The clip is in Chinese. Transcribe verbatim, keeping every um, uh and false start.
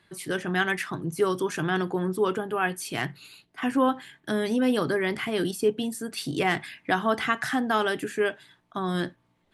取得什么样的成就，做什么样的工作，赚多少钱。他说，嗯，因为有的人他有一些濒死体验，然后他看到了就是，嗯。